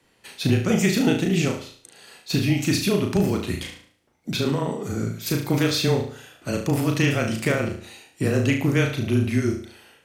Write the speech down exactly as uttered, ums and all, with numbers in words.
Ce n'est pas une question d'intelligence, c'est une question de pauvreté. Seulement, euh, cette conversion à la pauvreté radicale et à la découverte de Dieu